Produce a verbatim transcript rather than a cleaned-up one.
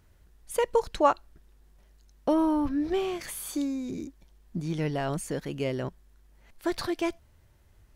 C'est pour toi. Oh, merci, dit Lola en se régalant. Votre gâteau